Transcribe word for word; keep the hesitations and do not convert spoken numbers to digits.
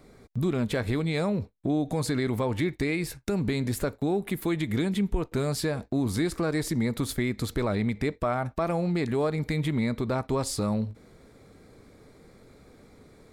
Durante a reunião, o conselheiro Valdir Teis também destacou que foi de grande importância os esclarecimentos feitos pela M T Par para um melhor entendimento da atuação.